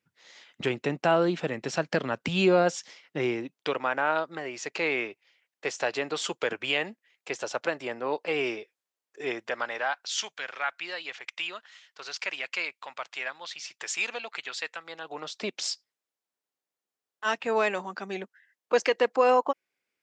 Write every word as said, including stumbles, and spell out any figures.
Yo he intentado diferentes alternativas, eh, tu hermana me dice que te está yendo súper bien, que estás aprendiendo eh, eh, de manera súper rápida y efectiva. Entonces quería que compartiéramos y si te sirve lo que yo sé también algunos tips. Ah, qué bueno, Juan Camilo. Pues, ¿qué te puedo contar?